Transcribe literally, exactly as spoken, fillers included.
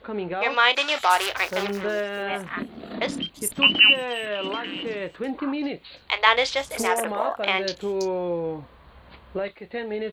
coming out. Your mind and your body aren't going to uh, it. It took uh, like uh, twenty minutes. And that is just inevitable. And, and to like ten minutes